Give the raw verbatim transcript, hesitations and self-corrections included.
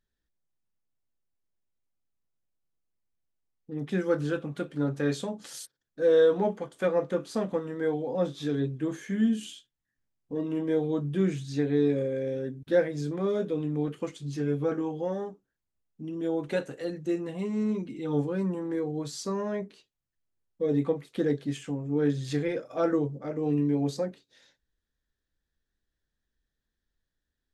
OK, je vois déjà ton top, il est intéressant. Heu, moi, pour te faire un top cinq en numéro un, je dirais Dofus. En numéro deux, je dirais, heu, Garry's Mod. En numéro trois, je te dirais Valorant. Numéro quatre, Elden Ring. Et en vrai, numéro cinq, ouais, elle est compliquée la question. Ouais, je dirais Halo. Halo en numéro cinq.